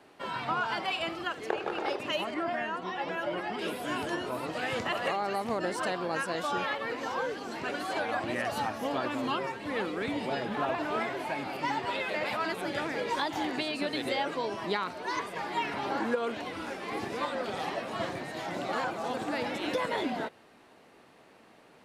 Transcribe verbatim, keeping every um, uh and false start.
Oh, and they ended up taking the tape around, around with the scissors. Oh, I love all this stabilisation. Yes, I must be a reason. They honestly don't. That should be a good example. Yeah. Lol. Damn it!